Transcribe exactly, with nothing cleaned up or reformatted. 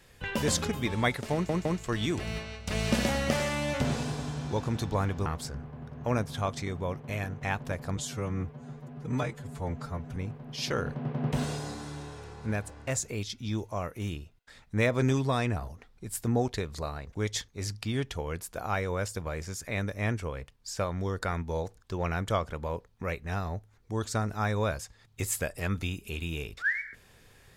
This could be the microphone for you. Welcome to Blind to Bill Thompson. I wanted to talk to you about an app that comes from the microphone company, Shure. And that's S H U R E. And they have a new line out. It's the Motiv line, which is geared towards the iOS devices and the Android. Some work on both. The one I'm talking about right now works on iOS. It's the M V eighty-eight.